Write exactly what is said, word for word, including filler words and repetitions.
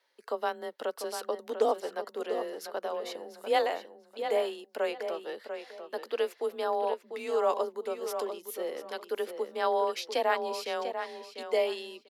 skomplikowany proces odbudowy, na który składało się wiele idei projektowych, na który wpływ miało Biuro Odbudowy Stolicy, na który wpływ miało ścieranie się idei